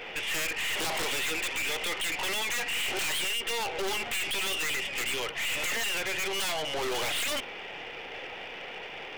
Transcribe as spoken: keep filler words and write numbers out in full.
ser la profesión de piloto aquí en Colombia haciendo un título del exterior. Es necesario hacer una homologación